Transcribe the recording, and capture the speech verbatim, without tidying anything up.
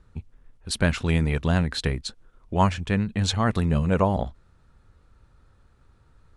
Especially in the Atlantic states, Washington is hardly known at all.